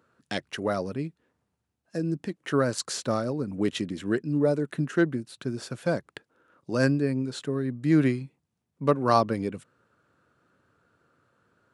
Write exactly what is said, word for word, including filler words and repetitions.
actuality, and the picturesque style in which it is written rather contributes to this effect, lending the story beauty, but robbing it of